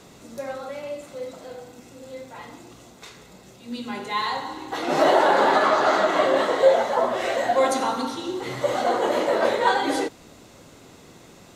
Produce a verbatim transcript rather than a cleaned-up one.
Girl days with um, your friends. You mean my dad? Or Tamaki?